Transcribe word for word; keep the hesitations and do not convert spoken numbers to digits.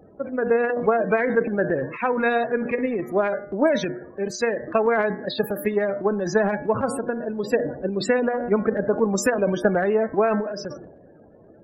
المدى وبعيدة المدى حول إمكانية وواجب إرساء قواعد الشفافية والنزاهة وخاصة المساءلة. المساءلة يمكن أن تكون مساءلة مجتمعية ومؤسسية.